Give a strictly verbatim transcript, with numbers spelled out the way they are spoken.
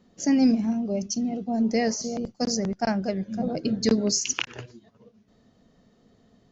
ndetse n'imihango ya Kinyarwanda yose yayikoze bikanga bikaba iby'ubusa